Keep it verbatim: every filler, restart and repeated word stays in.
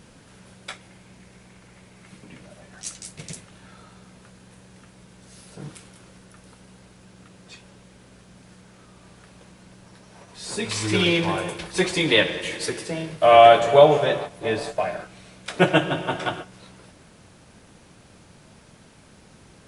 We'll do that later. sixteen, sixteen damage. sixteen? Uh, twelve of it is fire.